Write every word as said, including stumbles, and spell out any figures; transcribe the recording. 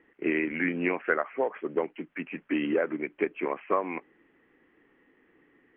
et l'union fait la force. Donc, tout petit pays a donné tête ensemble